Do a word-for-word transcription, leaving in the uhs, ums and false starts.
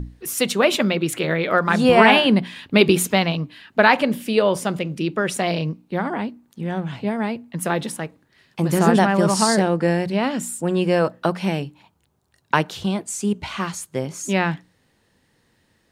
situation may be scary or my yeah. brain may be spinning, but I can feel something deeper saying, you're all right. You're all right. You're all right. And so I just like And doesn't that feel so good? Yes. When you go, okay, I can't see past this. Yeah.